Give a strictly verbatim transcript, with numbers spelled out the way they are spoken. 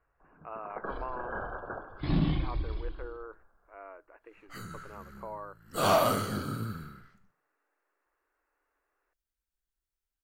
Uh, her mom out there with her. Uh, I think she was just flipping out of the car.